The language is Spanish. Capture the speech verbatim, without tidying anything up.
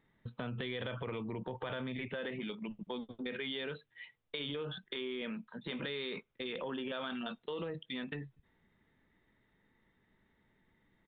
constante guerra por los grupos paramilitares y los grupos guerrilleros, ellos eh, siempre eh, obligaban a todos los estudiantes